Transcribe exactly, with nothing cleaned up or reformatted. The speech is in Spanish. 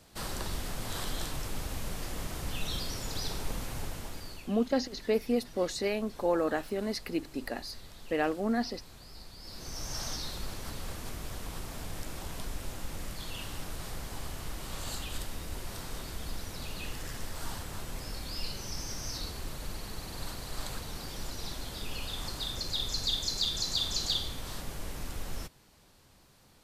Muchas especies poseen coloraciones crípticas, pero algunas están